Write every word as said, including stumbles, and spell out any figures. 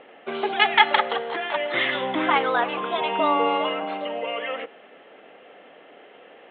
I love you, Clinical.